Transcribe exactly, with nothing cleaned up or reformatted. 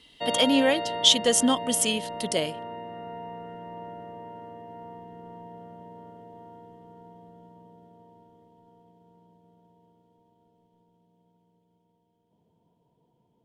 At any rate, she does not receive today.